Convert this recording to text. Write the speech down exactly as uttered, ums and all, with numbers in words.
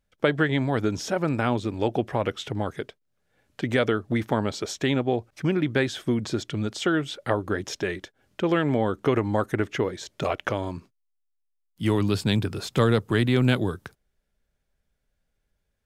by bringing more than seven thousand local products to market. Together, we form a sustainable, community-based food system that serves our great state. To learn more, go to market of choice dot com. You're listening to the Startup Radio Network.